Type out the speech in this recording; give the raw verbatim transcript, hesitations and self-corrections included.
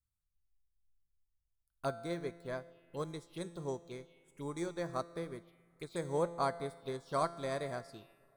ਅੱਗੇ ਵੇਖਿਆ, ਉਹ ਨਿਸ਼ਚਿੰਤ ਹੋ ਕੇ ਸਟੂਡੀਓ ਦੇ ਹਾਤੇ ਵਿੱਚ ਕਿਸੇ ਹੋਰ ਆਰਟਿਸਟ ਦੇ ਸ਼ਾਟ ਲੈ ਰਿਹਾ ਸੀ.